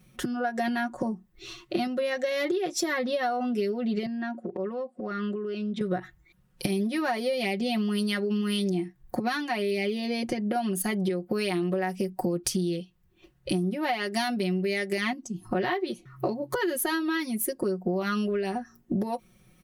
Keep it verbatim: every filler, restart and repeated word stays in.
tunulaganako. Embuyaga yali ekyali awo ng'ewulira ennaku olw'okuwangulwa enjuba. Enjuba yo yali emwenya bumwenya kubanga ye yali ereetedde omusajja okweyambulako ekkooti ye. Enjuba yagamba embuyaga nti, olabye okukozesa amaanyi si kwe kuwangula.